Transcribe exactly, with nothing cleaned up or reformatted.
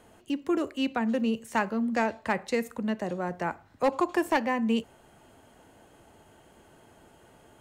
ఇప్పుడు ఈ పండుని సగంగా కట్ చేసుకున్న తర్వాత ఒక్కొక్క సగాన్ని